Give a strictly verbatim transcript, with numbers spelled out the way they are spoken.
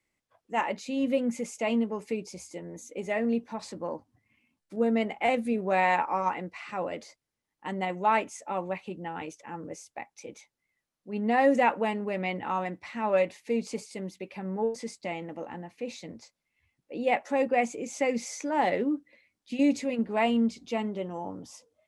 that achieving sustainable food systems is only possible if women everywhere are empowered and their rights are recognised and respected. We know that when women are empowered, food systems become more sustainable and efficient, but yet progress is so slow due to ingrained gender norms.